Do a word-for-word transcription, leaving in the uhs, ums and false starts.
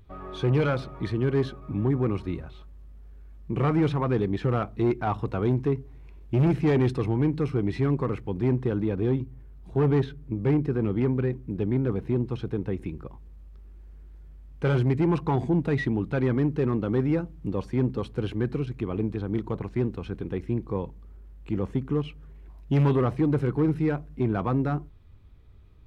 Señoras y señores, muy buenos días. Radio Sabadell, emisora E A J veinte, inicia en estos momentos su emisión correspondiente al día de hoy, jueves veinte de noviembre de mil novecientos setenta y cinco. Transmitimos conjunta y simultáneamente en onda media, doscientos tres metros, equivalentes a mil cuatrocientos setenta y cinco kilociclos, y modulación de frecuencia en la banda